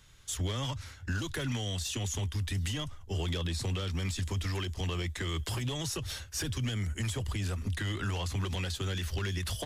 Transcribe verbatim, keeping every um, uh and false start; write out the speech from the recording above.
Soir, localement, si on s'en doutait bien, au regard des sondages, même s'il faut toujours les prendre avec euh, prudence, c'est tout de même une surprise que le Rassemblement national ait frôlé les trois